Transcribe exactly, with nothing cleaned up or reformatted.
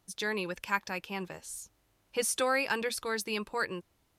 journey with Cacti Canvas. His story underscores the importance